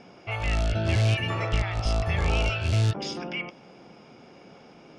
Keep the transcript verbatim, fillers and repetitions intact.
They're eating the cats. They're eating the people.